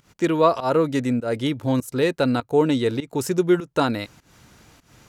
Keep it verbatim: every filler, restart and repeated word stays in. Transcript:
ಆರೋಗ್ಯದಿಂದಾಗಿ ಭೋಂಸ್ಲೆ ತನ್ನ ಕೋಣೆಯಲ್ಲಿ ಕುಸಿದು ಬೀಳುತ್ತಾನೆ.